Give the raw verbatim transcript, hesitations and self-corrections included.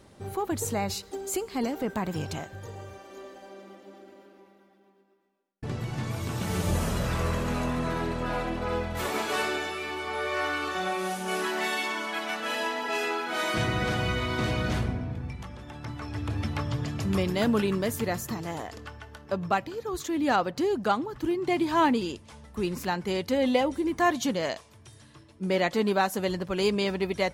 forward slash Sinhala web අඩවියට. මෙන්න මුලින්ම සිරස්තල. බටහිර ඕස්ට්‍රේලියාවට ගංවතුරින් දැඩි හානි. ක්වීන්ස්ලන්තයට ලැබුගිනි තර්ජන. මෙරට නිවාස වෙළඳපොලේ මේ වන විට